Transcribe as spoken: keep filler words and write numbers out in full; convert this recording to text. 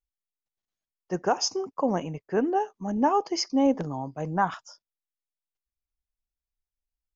De gasten komme yn 'e Kunde mei Nautysk Nederlân by nacht.